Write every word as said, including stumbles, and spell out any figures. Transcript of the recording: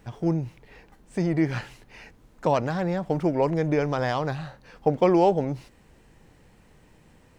คุณสี่เดือนก่อนหน้านี้ผมถูกลดเงินเดือนมาแล้วนะผมก็รู้ว่าผม